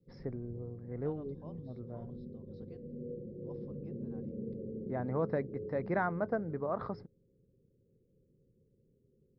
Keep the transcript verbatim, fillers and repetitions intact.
بس لا لا الغلو خالص ولا؟ خالص، ده رخيصة جدا، توفر جدا عليك. يعني هو تأج- التأجير عامة بيبقى أرخص